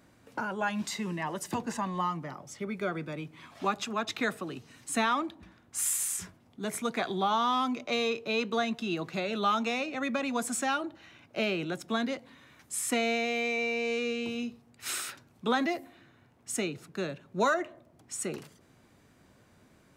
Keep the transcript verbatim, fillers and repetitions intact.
Uh, line two now. Let's focus on long vowels. Here we go, everybody. Watch, watch carefully. Sound, S. Let's look at long A, A blank E, okay? Long A, everybody, what's the sound? A, let's blend it. Safe, blend it. Safe, good. Word, safe.